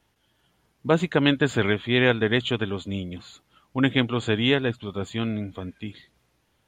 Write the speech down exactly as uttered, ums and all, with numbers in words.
Básicamente se refiere al derecho de los niños; un ejemplo sería la explotación infantil.